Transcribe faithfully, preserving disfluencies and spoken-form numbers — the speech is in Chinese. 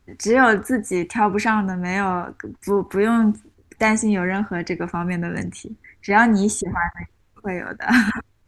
只有自己挑不上的，没有不不用担心有任何这个方面的问题，只要你喜欢的会有的。